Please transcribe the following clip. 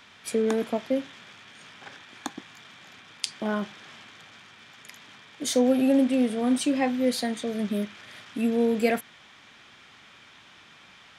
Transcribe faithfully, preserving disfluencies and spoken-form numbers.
to really quickly. Uh, so what you're going to do is once you have your essentials in here, you will get a